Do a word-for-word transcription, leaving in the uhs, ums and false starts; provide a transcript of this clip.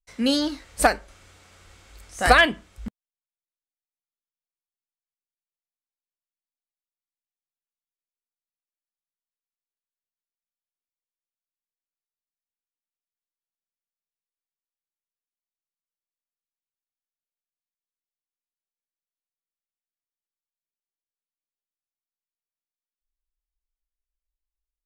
二、三、三。